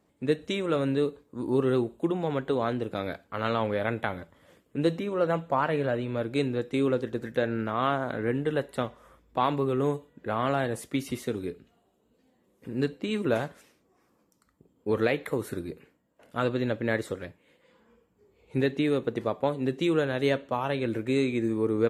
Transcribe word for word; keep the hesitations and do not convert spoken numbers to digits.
இந்த தீவில் வந்து ஒரு குடும்பம் மட்டும் வாழ்ந்துருக்காங்க, ஆனாலும் அவங்க இறந்துட்டாங்க. இந்த தீவில் தான் பாறைகள் அதிகமாக இருக்குது. இந்த தீவில் கிட்டத்தட்ட நா ரெண்டு லட்சம் பாம்புகளும் நாலாயிரம் ஸ்பீசிஸ் இருக்குது. இந்த தீவில் ஒரு லைட் ஹவுஸ் இருக்குது, அதை பற்றி நான் பின்னாடி சொல்கிறேன். இந்த தீவை பற்றி பார்ப்போம். இந்த தீவில் நிறைய பாறைகள் இருக்குது. இது ஒரு